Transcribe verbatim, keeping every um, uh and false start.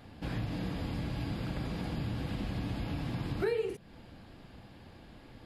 Greetings.